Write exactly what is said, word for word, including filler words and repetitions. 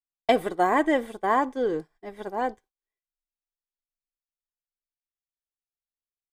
É verdade, é verdade, é verdade.